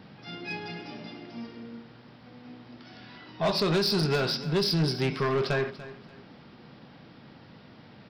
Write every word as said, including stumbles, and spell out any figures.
Also, this is the this is the prototype.